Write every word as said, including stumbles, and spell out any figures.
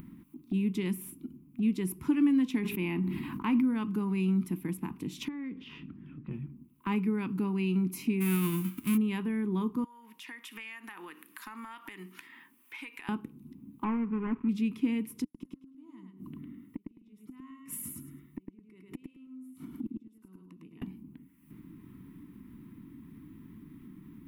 You just you just put them in the church van. I grew up going to First Baptist Church. Okay. I grew up going to any other local church van that would come up and pick up all of the refugee kids to get them in. They do snacks. They do good things. You just go with the van.